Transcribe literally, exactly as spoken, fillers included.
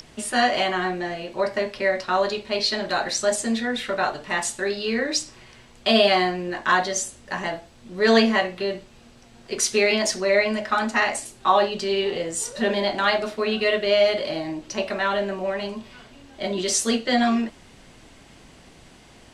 Lisa, and I'm an orthokeratology patient of Doctor Schlesinger's for about the past three years. And I just, I have really had a good experience wearing the contacts. All you do is put them in at night before you go to bed and take them out in the morning, and you just sleep in them.